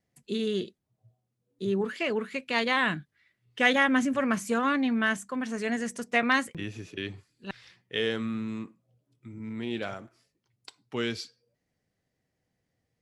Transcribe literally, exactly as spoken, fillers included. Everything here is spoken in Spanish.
y, y urge, urge que haya, que haya más información y más conversaciones de estos temas. Sí, sí, sí. La... Eh, mira, pues